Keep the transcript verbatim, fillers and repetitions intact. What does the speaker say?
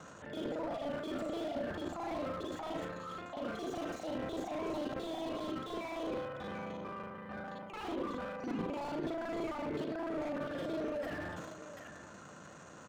eighty-two, eighty-three, eighty-four, eighty-five, eighty-six, eighty-seven, eighty-eight, eighty-nine, ninety, ninety-one, ninety-two, ninety-three.